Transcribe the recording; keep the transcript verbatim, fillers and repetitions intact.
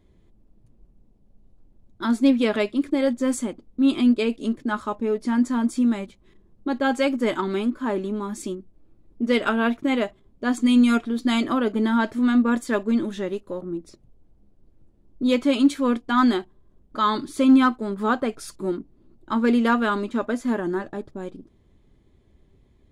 Ազնիվ եղեք ինքներդ ձեզ հետ, մի ընկեք ինքնախաբեության ցանցի մեջ, մտածեք ձեր ամեն քայլի մասին։ Ձեր արարքները տասնիններորդ լուսնային օրը գնահատվում են բարձրագույն ուժերի կողմից։ Եթե ինչ-որ տանը կամ սենյակում վատ եք զգում, ավելի լավ է անմիջապես հեռանալ այդ վայրից։